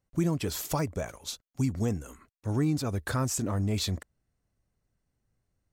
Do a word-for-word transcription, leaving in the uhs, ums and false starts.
We don't just fight battles, we win them. Marines are the constant our nation...